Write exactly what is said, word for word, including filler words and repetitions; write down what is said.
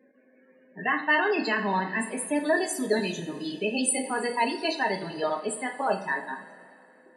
رهبران جهان از استقلال سودان جنوبی به حیث تازه‌ترین کشور دنیا استقبال کردند.